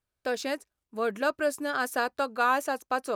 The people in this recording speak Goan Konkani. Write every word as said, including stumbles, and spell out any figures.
तशेंच व्हडलो प्रस्न आसा तो गाळ साचपाचो.